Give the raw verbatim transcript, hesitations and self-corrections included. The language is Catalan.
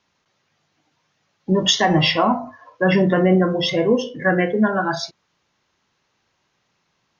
No obstant això, l'Ajuntament de Museros remet una al·legació.